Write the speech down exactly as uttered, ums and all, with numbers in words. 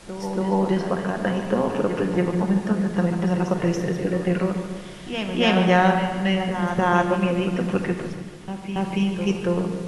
Historias bacanas y todo, pero pues llega un momento donde también empezaron a contar historias de terror. Y a mí ya me da algo miedito porque pues así y todo.